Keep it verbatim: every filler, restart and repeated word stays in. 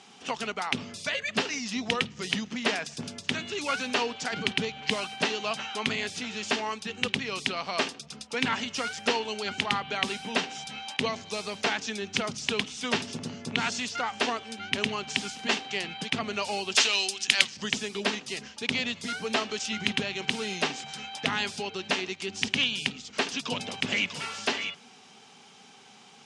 Talking about, baby, please, you work for U P S. Since he wasn't no type of big drug dealer, my man T J Swarm didn't appeal to her. But now he trucks gold and wear fly belly boots, wealth, leather, fashion, and tough silk suits. Now she stopped fronting and wants to speak and be coming to all the shows every single weekend. To get his people number, she be begging please, dying for the day to get skis. She caught the papers.